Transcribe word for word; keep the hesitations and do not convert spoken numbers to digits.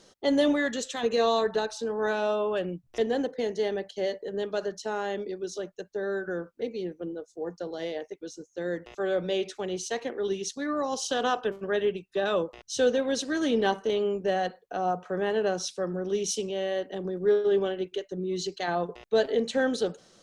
And then we were just trying to get all our ducks in a row. And, and then the pandemic hit. And then by the time it was like the third or maybe even the fourth delay, I think it was the third, for a May twenty-second release, we were all set up and ready to go. So there was really nothing that uh, prevented us from releasing it. And we really wanted to get the music out. But in terms of